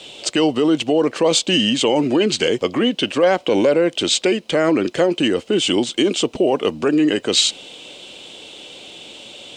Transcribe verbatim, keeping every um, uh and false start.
Catskill Village Board of Trustees on Wednesday agreed to draft a letter to state, town, and county officials in support of bringing a